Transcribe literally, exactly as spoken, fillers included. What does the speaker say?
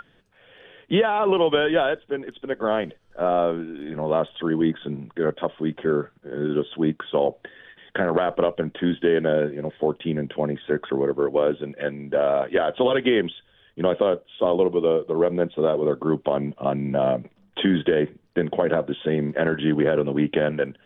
Yeah, a little bit. Yeah, it's been it's been a grind. Uh, you know, last three weeks and get a tough week here this week. So kind of wrap it up on Tuesday in a, you know, fourteen and twenty-six or whatever it was. And, and uh, yeah, it's a lot of games. You know, I thought saw a little bit of the, the remnants of that with our group on, on uh, Tuesday. Didn't quite have the same energy we had on the weekend. And